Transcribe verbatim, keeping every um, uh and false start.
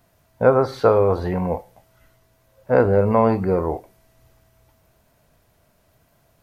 Ad s-sɣeɣ Zimu, ad rnuɣ igerru.